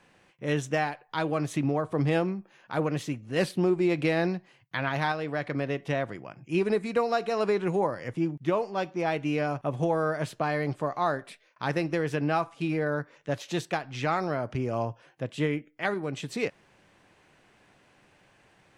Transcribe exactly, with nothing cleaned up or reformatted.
is that I want to see more from him. I want to see this movie again, and I highly recommend it to everyone. Even if you don't like elevated horror, if you don't like the idea of horror aspiring for art, I think there is enough here that's just got genre appeal that you, everyone should see it.